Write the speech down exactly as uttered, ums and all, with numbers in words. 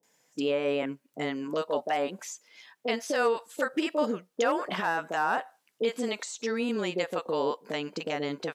D A and, and local banks. And so for people who don't have that, it's an extremely difficult thing to get into